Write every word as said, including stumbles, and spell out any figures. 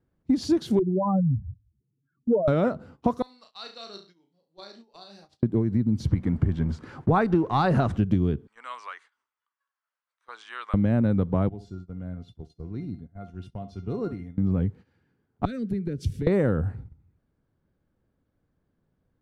He's six foot one. Why? How come I gotta do it? Why do I have to? Oh, he didn't speak in pigeons. Why do I have to do it? You know, it's like, because you're the man, and the Bible says the man is supposed to lead and has responsibility. And he's like, I don't think that's fair.